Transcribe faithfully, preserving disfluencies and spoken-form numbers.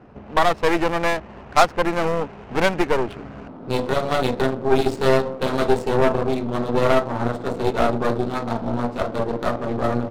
મારા શહેરીજનોને ખાસ કરીને હું વિનંતી કરું છું. નેત્રંગમાં નેત્રંગ પોલીસ તેમજ સેવાભાવી યુવાનો દ્વારા મહારાષ્ટ્ર સહિત આજુબાજુના ગામોમાં ચાલતા જતા પરિવારોને